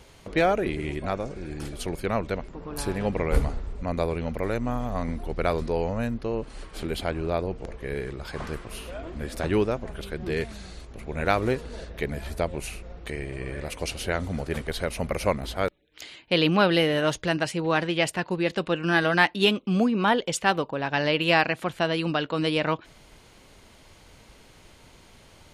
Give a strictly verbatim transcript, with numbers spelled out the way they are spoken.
Y nada, y solucionado el tema, sin ningún problema. No han dado ningún problema, han cooperado en todo momento, se les ha ayudado porque la gente pues necesita ayuda, porque es gente pues, vulnerable, que necesita pues que las cosas sean como tienen que ser, son personas, ¿sabes? El inmueble de dos plantas y buhardilla está cubierto por una lona y en muy mal estado, con la galería reforzada y un balcón de hierro